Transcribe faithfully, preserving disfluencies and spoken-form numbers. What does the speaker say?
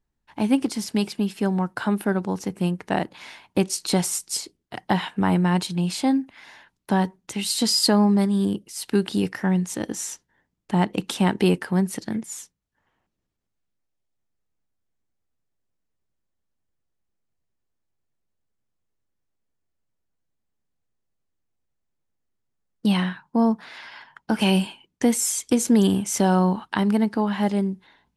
I think it just makes me feel more comfortable to think that it's just uh, my imagination, but there's just so many spooky occurrences that it can't be a coincidence. Yeah, well, okay, this is me, so I'm gonna go ahead and